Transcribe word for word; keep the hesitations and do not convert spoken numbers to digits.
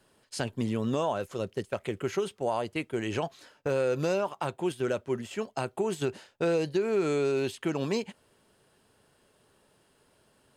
cinq millions de morts, il faudrait peut-être faire quelque chose pour arrêter que les gens euh, meurent à cause de la pollution, à cause euh, de euh, ce que l'on met